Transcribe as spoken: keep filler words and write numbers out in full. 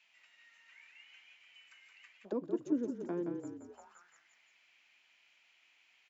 доктор чужестранец.